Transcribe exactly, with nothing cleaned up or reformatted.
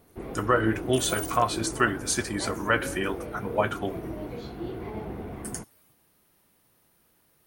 The road also passes through the cities of Redfield and Whitehall.